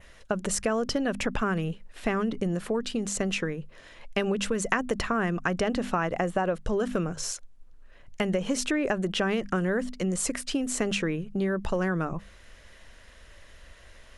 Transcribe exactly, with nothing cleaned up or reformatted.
of the skeleton of Trapani, found in the fourteenth century, and which was at the time identified as that of Polyphemus, and the history of the giant unearthed in the sixteenth century near Palermo.